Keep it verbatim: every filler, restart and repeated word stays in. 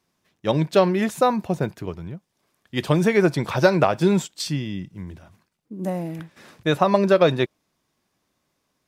영 점 일삼 퍼센트거든요. 이게 전 세계에서 지금 가장 낮은 수치입니다. 네. 근데 사망자가 이제